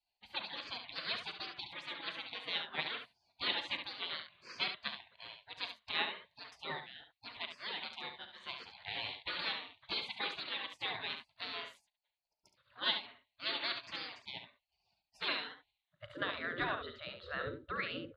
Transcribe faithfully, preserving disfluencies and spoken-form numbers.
It's not your job to change them. Three,